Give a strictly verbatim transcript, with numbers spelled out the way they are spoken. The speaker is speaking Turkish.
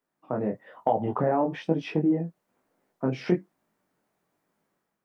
Hani ablukaya almışlar içeriye. Hani şu